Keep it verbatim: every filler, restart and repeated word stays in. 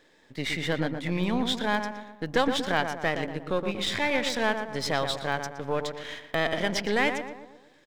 de Suzanne Dumillonstraat, de Damstraat, tijdelijk de Kobi Scheijerstraat, de Zijlstraat wordt uh, Renske Leid